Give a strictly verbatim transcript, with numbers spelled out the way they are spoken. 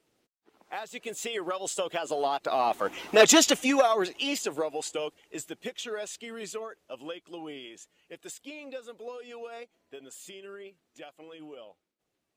As you can see, Revelstoke has a lot to offer. Now, just a few hours east of Revelstoke is the picturesque ski resort of Lake Louise. If the skiing doesn't blow you away, then the scenery definitely will.